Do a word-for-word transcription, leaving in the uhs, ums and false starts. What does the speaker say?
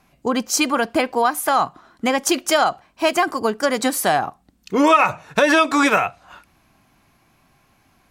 우리 집으로 데리고 왔어. 내가 직접 해장국을 끓여줬어요. 우와, 해장국이다.